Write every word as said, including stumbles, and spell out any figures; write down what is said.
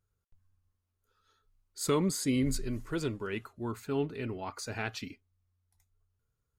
Some scenes in "Prison Break" were filmed in Waxahachie.